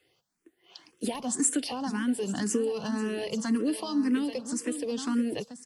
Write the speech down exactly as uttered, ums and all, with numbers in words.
Ja, das ist totaler Wahnsinn. Also, äh, in seiner Urform, genau, gibt's das Festival schon